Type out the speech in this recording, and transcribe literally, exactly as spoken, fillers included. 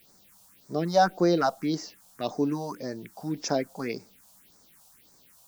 Nonya Kueh Lapis Bahulu and Ku Chai Kueh